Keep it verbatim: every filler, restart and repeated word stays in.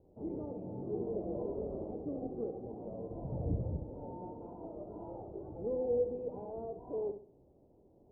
You'll be absolutely